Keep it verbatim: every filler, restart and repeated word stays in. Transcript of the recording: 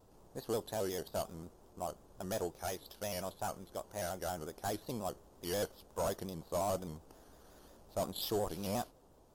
This will tell you if something like a metal cased fan or something's got power going to the casing, like the earth's broken inside and something's shorting out.